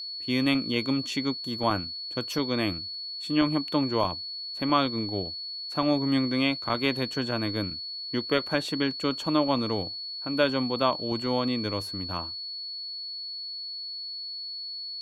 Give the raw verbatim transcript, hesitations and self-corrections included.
비은행 예금취급기관, 저축은행, 신용협동조합, 새마을금고, 상호금융 등의 가계대출 잔액은 육백팔십일조 천억 원으로 한 달 전보다 오조 원이 늘었습니다.